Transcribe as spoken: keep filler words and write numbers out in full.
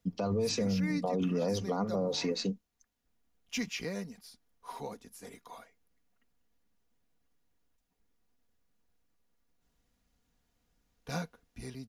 y tal vez en habilidades blandas y así. Чеченец ходит за рекой. Так пели